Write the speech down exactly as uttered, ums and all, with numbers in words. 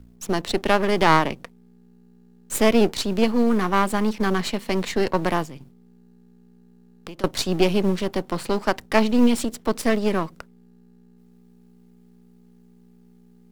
jsme připravili dárek. Sérii příběhů navázaných na naše feng shui obrazy. Tyto příběhy můžete poslouchat každý měsíc po celý rok.